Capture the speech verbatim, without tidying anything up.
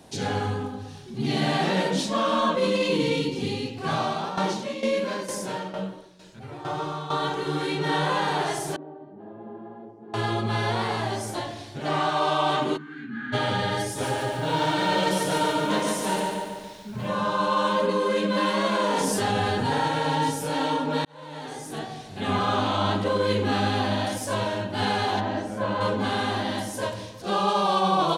Měč má býti každý vesel, radujme se, veselme se, radujme se, veselme se, radujme se, veselme se, radujme se, veselme se, v tom